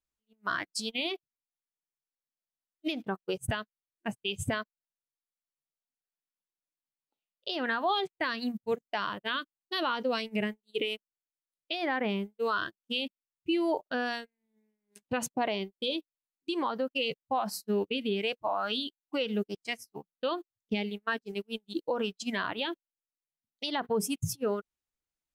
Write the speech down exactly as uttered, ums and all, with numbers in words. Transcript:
l'immagine dentro a questa, la stessa. E una volta importata la vado a ingrandire e la rendo anche più eh, trasparente, di modo che posso vedere poi quello che c'è sotto, che è l'immagine quindi originaria, e la posizione